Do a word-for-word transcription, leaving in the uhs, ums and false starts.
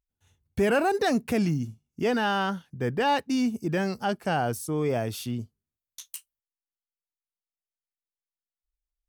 Ferarren dankali yana da daɗi idan aka soya shi.